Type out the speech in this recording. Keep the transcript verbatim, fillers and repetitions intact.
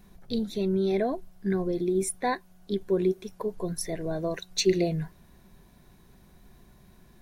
Ingeniero, novelista y político conservador chileno.